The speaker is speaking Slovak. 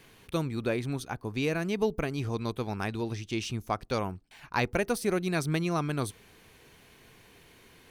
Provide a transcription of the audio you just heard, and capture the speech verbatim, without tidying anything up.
Tom judaizmus ako viera nebol pre nich hodnotovo najdôležitejším faktorom. Aj preto si rodina zmenila meno z